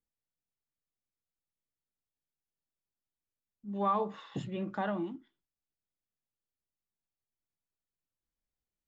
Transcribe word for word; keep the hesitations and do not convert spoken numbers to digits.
Wow, es bien caro, ¿eh?